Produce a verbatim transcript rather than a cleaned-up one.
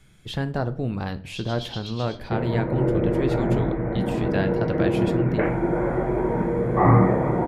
山大的不满使他成了卡里亚公主的追求者，以取代他的白痴兄弟。